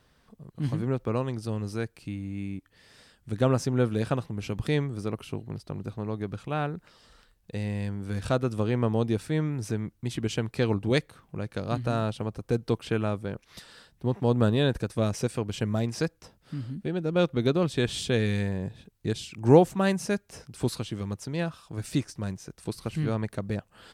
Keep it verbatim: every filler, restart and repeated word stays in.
אנחנו חייבים להיות בלרנינג זון הזה, כי... וגם לשים לב לאיך אנחנו משבחים, וזה לא קשור בנסתם לטכנולוגיה בכלל, ואחד הדברים המאוד יפים, זה מישהי בשם קרול דווק, אולי קראת, שמעת טד-טוק שלה, ודמות מאוד מעניינת, כתבה ספר בשם מיינדסט, והיא מדברת בגדול שיש יש growth mindset, דפוס חשיבה מצמיח, ו-fixed mindset, דפוס חשיבה מקבע.